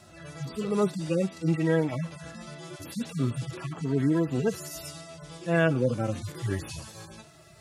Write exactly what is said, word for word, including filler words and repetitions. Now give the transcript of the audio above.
It's one of the most advanced engineering systems to tackle reviewers lists. And what about a series?